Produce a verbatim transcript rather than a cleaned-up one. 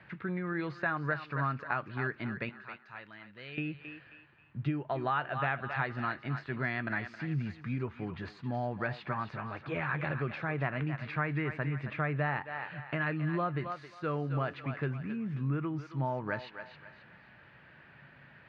entrepreneurial sound restaurants out here in Bangkok, Thailand. They do a lot of advertising on Instagram, and I see these beautiful, just small restaurants, and I'm like, yeah, I gotta go try that. I need to try this. I need to try that. And I love it so much because these little small restaurants